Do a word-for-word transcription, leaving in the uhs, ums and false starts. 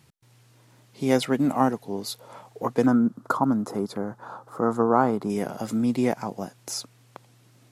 He has written articles or been a commentator for a variety of media outlets.